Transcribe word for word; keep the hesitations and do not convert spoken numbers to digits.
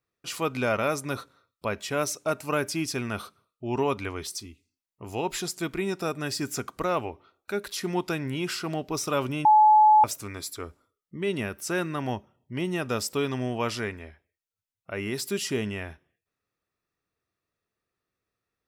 почва для разных, подчас отвратительных, уродливостей. В обществе принято относиться к праву как к чему-то низшему по сравнению с нравственностью, менее ценному, менее достойному уважения. А есть учение,